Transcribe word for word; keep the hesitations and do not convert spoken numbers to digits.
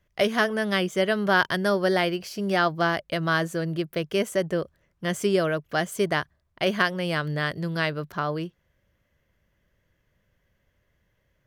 ꯑꯩꯍꯥꯛꯅ ꯉꯥꯏꯖꯔꯝꯕ ꯑꯅꯧꯕ ꯂꯥꯏꯔꯤꯛꯁꯤꯡ ꯌꯥꯎꯕ ꯑꯦꯃꯥꯖꯣꯟꯒꯤ ꯄꯦꯀꯦꯖ ꯑꯗꯨ ꯉꯁꯤ ꯌꯧꯔꯛꯄ ꯑꯁꯤꯗ ꯑꯩꯍꯥꯛꯅ ꯌꯥꯝꯅ ꯅꯨꯡꯉꯥꯏꯕ ꯐꯥꯎꯏ ꯫